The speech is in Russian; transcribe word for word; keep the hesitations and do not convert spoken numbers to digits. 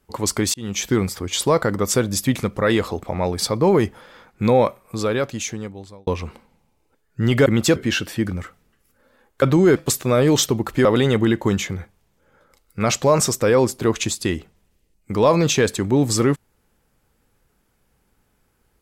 к воскресенью четырнадцатого числа, когда царь действительно проехал по Малой Садовой, но заряд еще не был заложен. Нега комитет, пишет Фигнер. Кадуя постановил, чтобы копировления были кончены. Наш план состоял из трех частей. Главной частью был взрыв